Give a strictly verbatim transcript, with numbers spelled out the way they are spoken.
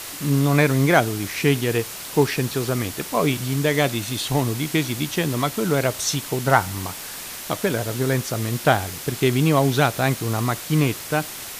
non ero in grado di scegliere coscienziosamente. Poi gli indagati si sono difesi dicendo ma quello era psicodramma, ma quella era violenza mentale, perché veniva usata anche una macchinetta